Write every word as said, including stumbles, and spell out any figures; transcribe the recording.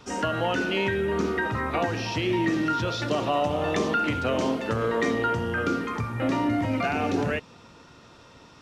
Someone new, how she's just a honky-tonk girl.